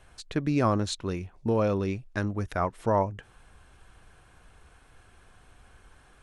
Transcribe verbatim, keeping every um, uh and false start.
to be honestly, loyally, and without fraud.